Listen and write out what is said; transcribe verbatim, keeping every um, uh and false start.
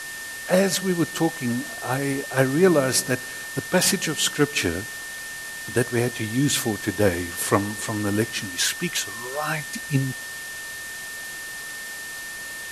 as we were talking, I, I realized that the passage of Scripture that we had to use for today from, from the lectionary speaks right in